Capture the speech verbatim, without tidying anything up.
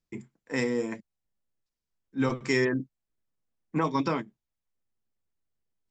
Eh, lo que... No, contame.